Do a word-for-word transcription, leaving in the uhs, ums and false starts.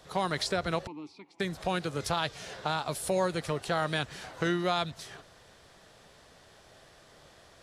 Cormac stepping up with the sixteenth point of the tie uh, for the Kilcar men, who um,